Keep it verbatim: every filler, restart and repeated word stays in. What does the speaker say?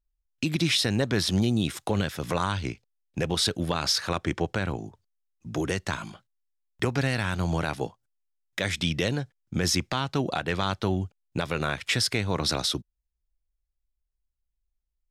I když se nebe změní v konev vláhy, nebo se u vás chlapi poperou, bude tam. Dobré ráno, Moravo. Každý den mezi pátou a devátou na vlnách Českého rozhlasu.